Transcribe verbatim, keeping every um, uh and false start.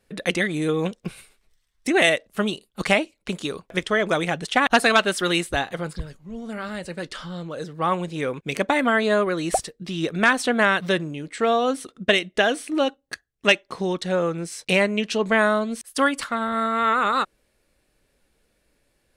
I dare you. Do it for me, okay? Thank you. Victoria, I'm glad we had this chat. Let's talk about this release that everyone's gonna like roll their eyes. I feel like, Tom, what is wrong with you? Makeup by Mario released the Master Matte, the neutrals, but it does look like cool tones and neutral browns. Story time.